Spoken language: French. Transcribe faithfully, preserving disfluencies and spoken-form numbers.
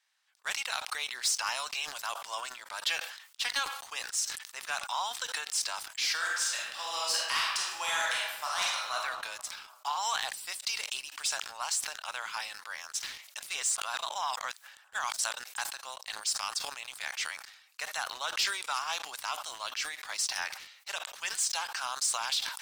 Ready to upgrade your style game without blowing your budget? Check out Quince. They've got all the good stuff, shirts and polos, activewear, and fine leather goods, all at fifty to eighty percent less than other high-end brands. And these are offset ethical and responsible manufacturing. Get that luxury vibe without the luxury price tag. Hit up quince.com slash